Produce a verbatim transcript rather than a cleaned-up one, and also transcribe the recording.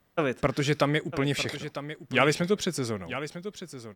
Protože tam je úplně všechno. Dělali jsme to před sezónou. Dělali jsme to před sezónou.